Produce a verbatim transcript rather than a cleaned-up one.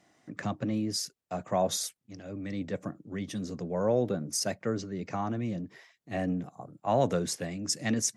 companies across, you know, many different regions of the world and sectors of the economy and and all of those things. And it's